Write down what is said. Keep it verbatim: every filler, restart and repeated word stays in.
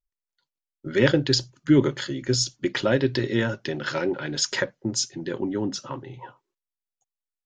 Während des Bürgerkrieges bekleidete er den Rang eines Captains in der Unionsarmee.